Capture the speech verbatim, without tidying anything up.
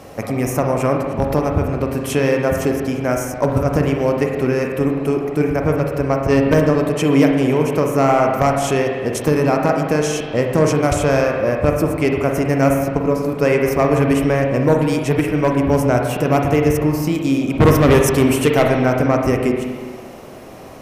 jakim jest samorząd, bo to na pewno dotyczy nas wszystkich, nas obywateli młodych, który, który, których na pewno te tematy będą dotyczyły jak nie już, to za dwa, trzy, cztery lata i też to, że nasze placówki edukacyjne nas po prostu tutaj wysłały, żebyśmy mogli, żebyśmy mogli poznać tematy tej dyskusji i, i porozmawiać z kimś ciekawym na tematy, jakie